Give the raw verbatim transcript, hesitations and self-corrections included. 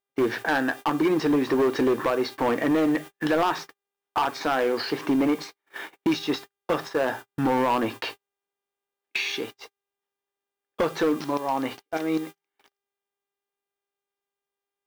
and I'm beginning to lose the will to live by this point. And then the last, I'd say, fifty minutes is just utter moronic shit. Utter moronic. I mean,